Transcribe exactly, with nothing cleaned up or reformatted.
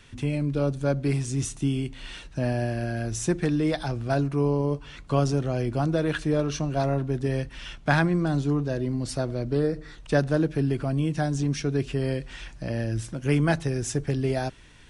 امداد و بهزیستی سه پله اول رو گاز رایگان در اختیارشون قرار بده. به همین منظور در این مصوبه جدول پلکانی تنظیم شده که قیمت سه پله